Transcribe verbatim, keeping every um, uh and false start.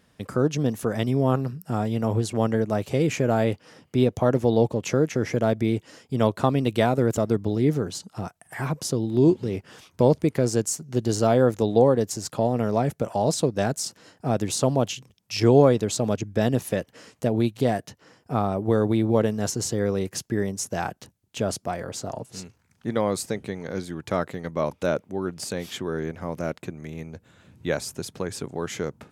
encouragement for anyone, uh, you know, who's wondered like, hey, should I be a part of a local church, or should I be, you know, coming to gather with other believers? Uh, absolutely. Both because it's the desire of the Lord, it's his call in our life, but also that's, uh, there's so much joy, there's so much benefit that we get uh, where we wouldn't necessarily experience that just by ourselves. Mm. You know, I was thinking as you were talking about that word sanctuary and how that can mean, yes, this place of worship,